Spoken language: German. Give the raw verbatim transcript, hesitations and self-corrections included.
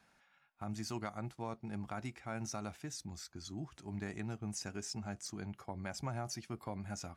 haben sie sogar Antworten im radikalen Salafismus gesucht, um der inneren Zerrissenheit zu entkommen. Erstmal herzlich willkommen, Herr Safar.